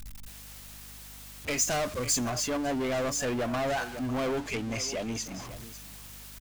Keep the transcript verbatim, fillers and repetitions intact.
Esta aproximación ha llegado a ser llamada nuevo keynesianismo.